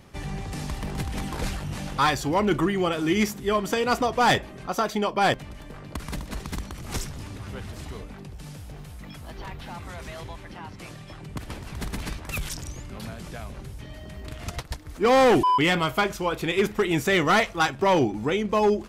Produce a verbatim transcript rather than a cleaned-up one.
Alright, so we're on the green one at least. You know what I'm saying? That's not bad. That's actually not bad. Attack chopper available for tasking. Nomad down. Yo! But yeah, man, thanks for watching. It is pretty insane, right? Like, bro, Rainbow